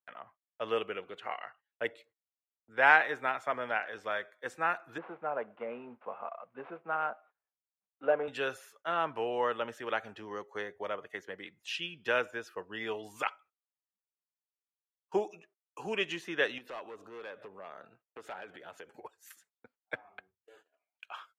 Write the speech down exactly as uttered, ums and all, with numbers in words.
piano, a little bit of guitar. Like, that is not something that is like, it's not, this is not a game for her. This is not, let me just, I'm bored, let me see what I can do real quick, whatever the case may be. She does this for reals. Who who did you see that you thought was good at the run, besides Beyonce, of course?